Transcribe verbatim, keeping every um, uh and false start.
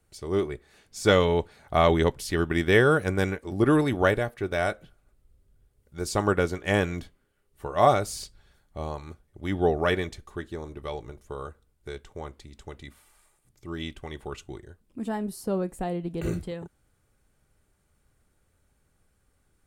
Absolutely. So uh, we hope to see everybody there. And then literally right after that, the summer doesn't end for us. Um, we roll right into curriculum development for the twenty twenty-three twenty-four school year. Which I'm so excited to get into.